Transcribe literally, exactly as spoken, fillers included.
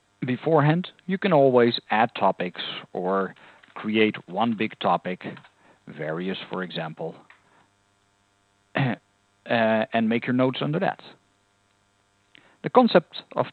beforehand, you can always add topics or create one big topic, various for example, uh, and make your notes under that. The concept of